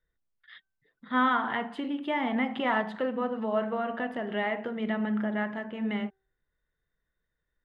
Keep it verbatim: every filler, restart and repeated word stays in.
हाँ, एक्चुअली क्या है ना कि आजकल बहुत वॉर वॉर का चल रहा है, तो मेरा मन कर रहा था कि मैं